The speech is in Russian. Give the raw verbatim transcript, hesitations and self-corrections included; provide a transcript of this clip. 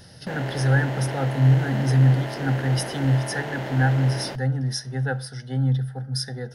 Мы призываем посла Бенина незамедлительно провести неофициальное пленарное заседание для Совета обсуждения реформы Совета.